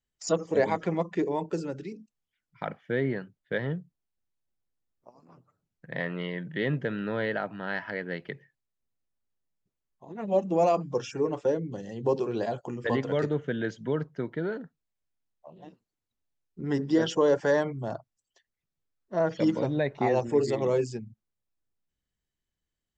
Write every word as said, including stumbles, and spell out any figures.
صفر يا حكم مكي وانقذ مدريد. حرفيا فاهم. آه. يعني بيندم ان هو يلعب معايا حاجة زي كده. انا برضه بلعب برشلونة فاهم، يعني بدور العيال كل انت ليك فترة كده. برضه في السبورت وكده. مديها طب شوية فاهم. آه طب فيفا بقول لك ايه يا على فورزا زميلي، هورايزن.